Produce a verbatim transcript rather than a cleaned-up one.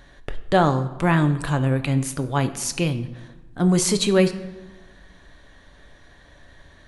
dull brown colour against the white skin, and was situated